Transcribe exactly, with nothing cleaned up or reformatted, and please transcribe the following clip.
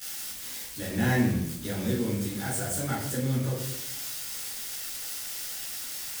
และนั่นยังไม่รวมถึงอาสาสมัครจำนวน